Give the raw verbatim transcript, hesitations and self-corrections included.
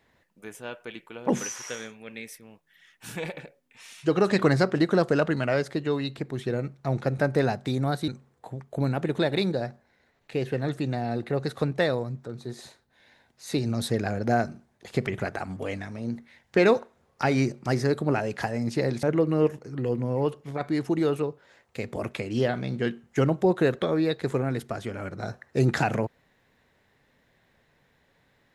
de esa película me parece Uf, también buenísimo. yo creo que con esa película fue la primera vez que yo vi que pusieran a un cantante latino así, co- como en una película gringa, que suena al final, creo que es con Teo. Entonces, sí, no sé, la verdad, es que película tan buena, men. Pero ahí, ahí se ve como la decadencia del ser los nuevos, los nuevos Rápido y Furioso. Qué porquería, men. Yo, yo no puedo creer todavía que fueron al espacio, la verdad, en carro.